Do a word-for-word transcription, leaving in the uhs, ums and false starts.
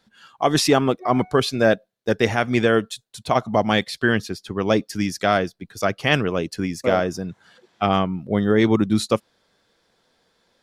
obviously I'm a, I'm a person that that they have me there to, to talk about my experiences, to relate to these guys, because I can relate to these guys. And um, when you're able to do stuff